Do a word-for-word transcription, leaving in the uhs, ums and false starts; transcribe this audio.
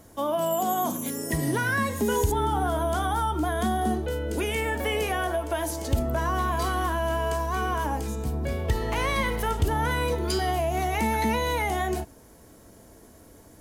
Oh, like the woman with the alabaster box and the blind man.